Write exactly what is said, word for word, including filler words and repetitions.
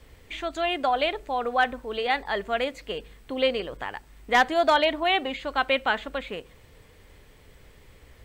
বিশ্বজয়ী দলের forward Julian আলভারেজকে তুলে নিল তারা। জাতীয় দলের হয়ে বিশ্বকাপের পাশাপাশি